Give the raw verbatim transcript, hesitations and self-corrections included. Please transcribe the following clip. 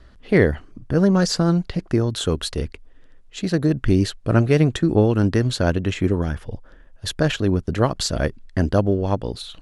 Here, Billy, my son, take the old soap stick. She's a good piece, but I'm getting too old and dim-sighted to shoot a rifle, especially with the drop sight and double wobbles.